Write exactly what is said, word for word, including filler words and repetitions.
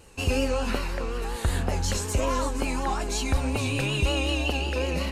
Just tell me what you need.